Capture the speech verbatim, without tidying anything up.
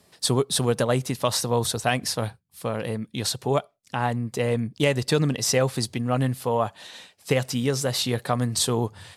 so we're, so we're delighted, first of all. So thanks for for um, your support. And um, yeah, the tournament itself has been running for thirty years this year coming. So